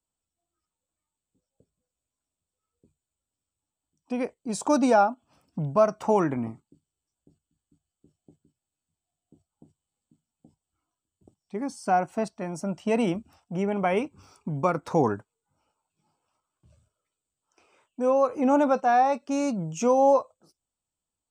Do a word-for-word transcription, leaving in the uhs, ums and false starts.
ठीक है, इसको दिया बर्थोल्ड ने। ठीक है, surface tension theory given by बर्थोल्ड। तो इन्होंने बताया कि जो